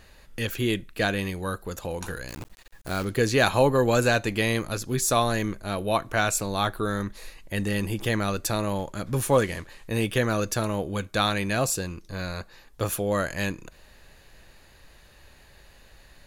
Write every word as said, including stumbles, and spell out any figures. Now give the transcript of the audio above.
if he had got any work with Holger in. Uh, because, yeah, Holger was at the game. As we saw him uh, walk past in the locker room, and then he came out of the tunnel uh, before the game. And then he came out of the tunnel with Donnie Nelson uh, before. And